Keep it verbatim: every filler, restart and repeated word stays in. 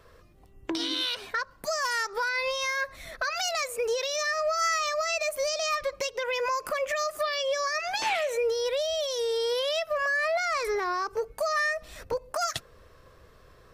Eh, apa abangnya? Amira sendiri lah. Why? Why does Lily have to take the remote control for you? Amira sendiri. Pemalas lah. Pukul. Pukul.